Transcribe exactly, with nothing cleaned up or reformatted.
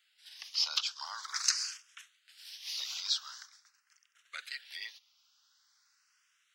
such marvels like this one, but it did.